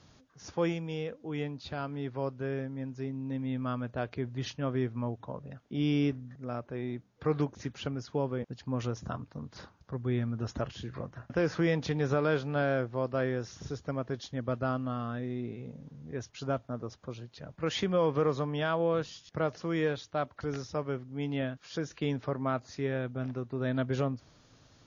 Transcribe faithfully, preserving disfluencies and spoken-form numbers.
swoimi ujęciami wody, między innymi mamy takie w Wiśniowie i w Małkowie. I dla tej produkcji przemysłowej być może stamtąd próbujemy dostarczyć wodę. To jest ujęcie niezależne, woda jest systematycznie badana i jest przydatna do spożycia. Prosimy o wyrozumiałość. Pracuje sztab kryzysowy w gminie. Wszystkie informacje będą tutaj na bieżąco